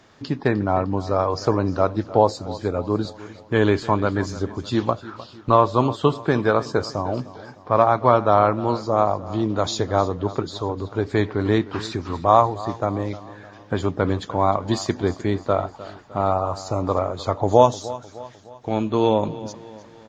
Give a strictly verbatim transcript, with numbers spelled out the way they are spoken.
que terminarmos a, a solenidade de posse dos vereadores e a eleição da mesa executiva, nós vamos suspender a sessão para aguardarmos a vinda, a chegada do, do prefeito eleito, Silvio Barros, e também, juntamente com a vice-prefeita, a Sandra Jacovós, quando